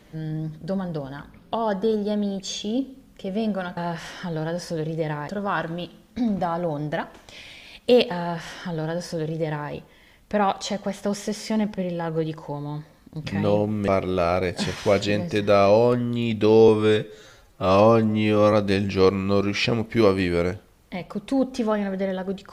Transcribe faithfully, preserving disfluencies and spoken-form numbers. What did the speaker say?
Mm, domandona, ho degli amici che vengono, uh, allora adesso lo riderai, a trovarmi da Londra e uh, allora adesso lo riderai, però c'è questa ossessione per il lago di Como, ok? Non mi parlare, c'è qua gente da ogni dove, a ogni ora del giorno, non riusciamo più a vivere. Ecco, tutti vogliono vedere il lago di